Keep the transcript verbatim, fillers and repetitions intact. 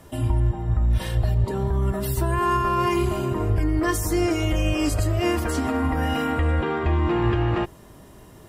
I don't wanna fight in the city's drifting away.